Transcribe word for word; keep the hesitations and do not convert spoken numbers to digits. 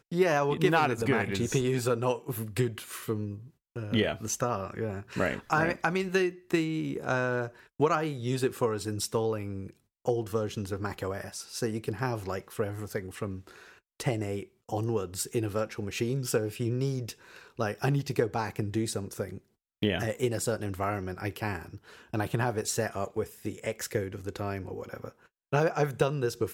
Yeah, well, given not that as the good Mac as... G P Us are not good from uh, yeah. the start, yeah. Right. I, right. I mean, the the uh, what I use it for is installing old versions of macOS. So you can have, like, for everything from ten point eight onwards in a virtual machine. So if you need, like, I need to go back and do something yeah. uh, in a certain environment, I can. And I can have it set up with the Xcode of the time or whatever. I, I've done this before